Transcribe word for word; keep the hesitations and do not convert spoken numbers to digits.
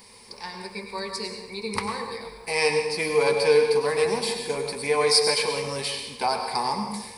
I'm looking forward to meeting more of you. And to, uh, to, to learn English, go to V O A special english dot com.